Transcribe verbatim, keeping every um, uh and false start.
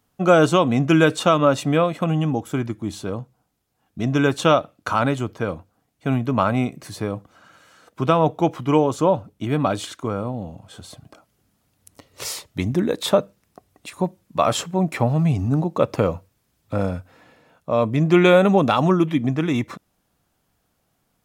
가에서 민들레차 마시며 현우님 목소리 듣고 있어요. 민들레차 간에 좋대요. 현우님도 많이 드세요. 부담 없고 부드러워서 입에 맞으실 거예요. 하셨습니다. 민들레차 이거 마셔본 경험이 있는 것 같아요. 예. 어, 민들레는 뭐 나물로도 민들레 잎